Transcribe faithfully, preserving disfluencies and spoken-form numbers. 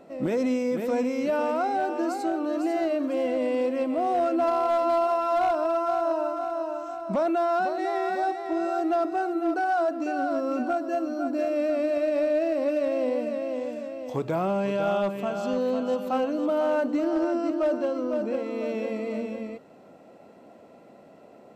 मेरी फरियाद सुन ले मेरे मौला, बना ले अपना बंदा दिल बदल दे। खुदाया फज़ल फरमा दिल बदल दे।